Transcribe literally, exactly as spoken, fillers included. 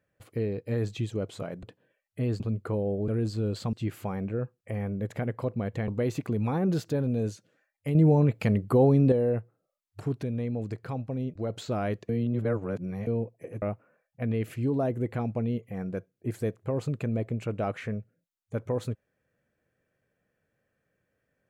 A S G's website is called, there is a some Finder, and it kind of caught my attention. Basically, my understanding is anyone can go in there, put the name of the company, website, and if you like the company and that if that person can make introduction, that person